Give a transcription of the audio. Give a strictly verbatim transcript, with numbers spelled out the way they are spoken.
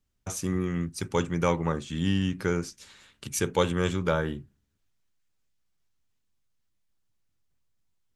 Assim, você pode me dar algumas dicas? O que que você pode me ajudar aí?